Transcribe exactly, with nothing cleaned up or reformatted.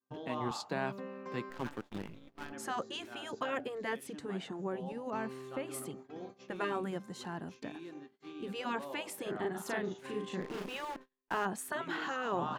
and your staff, they comfort me. So if you are in that situation where you are facing the valley of the shadow of death, if you are facing an uncertain future, if you uh, somehow